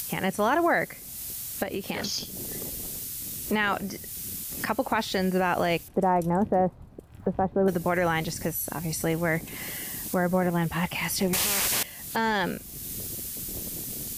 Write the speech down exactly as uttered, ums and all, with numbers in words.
can. It's a lot of work, but you can. Yes. Now, a couple questions about like the diagnosis, especially with the borderline, just because obviously we're we're a borderline podcast over here. Um,